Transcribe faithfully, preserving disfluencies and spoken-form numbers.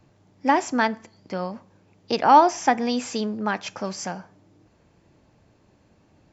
Last month, though, it all suddenly seemed much closer.